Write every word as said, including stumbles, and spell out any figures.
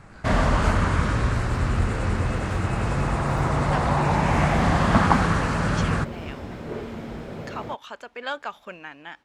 แต่เขาไม่ใช่แล้วเขาบอกเขาจะไปเลิกกับคนนั้นน่ะ